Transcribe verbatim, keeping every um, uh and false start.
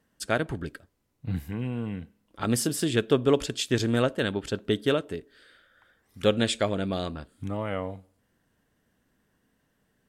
Česká republika. Mm-hmm. A myslím si, že to bylo před čtyřmi lety nebo před pěti lety. Do dneška ho nemáme. No jo.